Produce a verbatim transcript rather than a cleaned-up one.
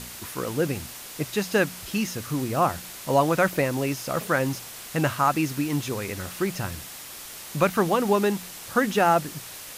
for a living. It's just a piece of who we are, along with our families, our friends, and the hobbies we enjoy in our free time. But for one woman, her job